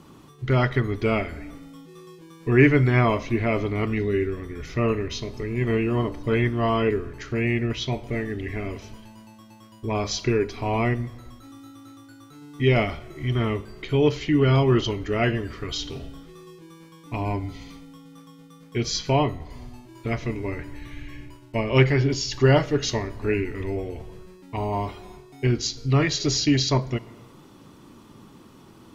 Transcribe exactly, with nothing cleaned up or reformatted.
back in the day. Or even now, if you have an emulator on your phone or something, you know, you're on a plane ride or a train or something and you have a lot of spare time. Yeah, you know, kill a few hours on Dragon Crystal. Um, it's fun, definitely. But like I said, its graphics aren't great at all. Uh, it's nice to see something